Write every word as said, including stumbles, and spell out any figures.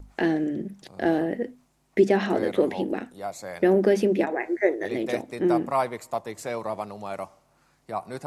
嗯呃比较好的作品吧，人物个性比较完整的那种。嗯。